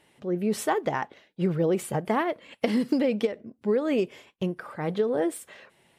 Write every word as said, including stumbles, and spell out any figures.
I believe you said that. You really said that? And they get really incredulous.